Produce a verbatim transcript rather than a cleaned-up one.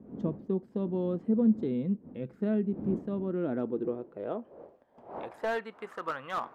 접속 서버 세 번째인 엑스알디피 서버를 알아보도록 할까요? 엑스알디피 서버는요,